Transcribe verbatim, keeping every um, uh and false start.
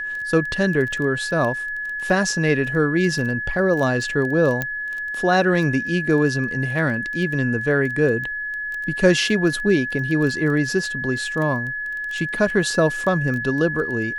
so tender to herself, fascinated her reason and paralyzed her will, flattering the egoism inherent even in the very good. Because she was weak and he was irresistibly strong, she cut herself from him deliberately,